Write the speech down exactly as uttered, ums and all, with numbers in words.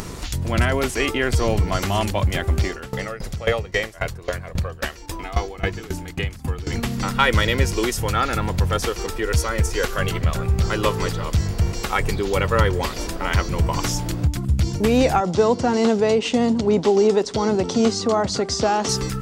When I was eight years old, my mom bought me a computer. In order to play all the games, I had to learn how to program. Now what I do is make games for a living. Uh, hi, my name is Luis Fonan and I'm a professor of computer science here at Carnegie Mellon. I love my job. I can do whatever I want and I have no boss. We are built on innovation. We believe it's one of the keys to our success.